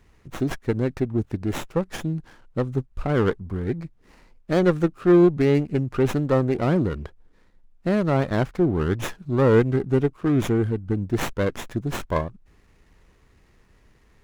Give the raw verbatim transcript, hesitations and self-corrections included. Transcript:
It is connected with the destruction of the pirate brig, and of the crew being imprisoned on the island, and I afterwards learned that a cruiser had been dispatched to the spot,